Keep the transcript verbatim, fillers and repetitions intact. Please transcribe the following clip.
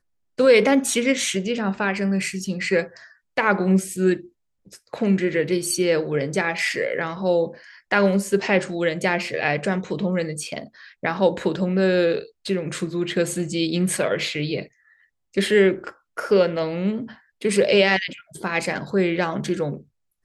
对，但其实实际上发生的事情是，大公司控制着这些无人驾驶，然后大公司派出无人驾驶来赚普通人的钱，然后普通的这种出租车司机因此而失业。就是可可能就是 A I 的这种发展会让这种